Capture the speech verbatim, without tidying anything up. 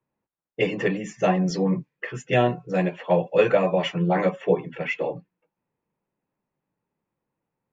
Er hinterließ seinen Sohn Christian, seine Frau Olga war schon lange vor ihm verstorben.